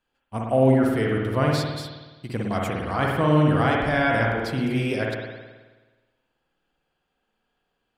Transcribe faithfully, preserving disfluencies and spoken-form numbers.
on all your favorite devices. You can watch on your iPhone, your iPad, Apple T V, X